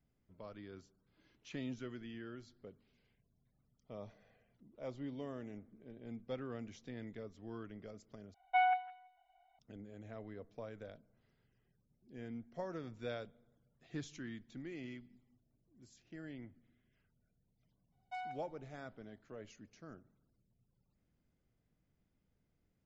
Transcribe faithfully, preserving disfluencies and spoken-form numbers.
The body has changed over the years, but uh, as we learn and, and better understand God's Word and God's plan and, and how we apply that. And part of that history, to me, is hearing what would happen at Christ's return.